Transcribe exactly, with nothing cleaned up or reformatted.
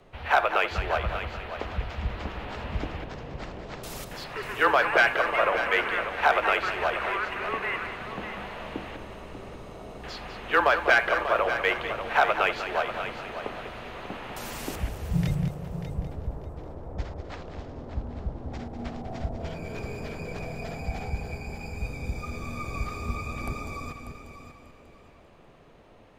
Have a nice life. You're my backup if I don't make it. Have a nice life. You're my backup if I don't make it. Have a nice life.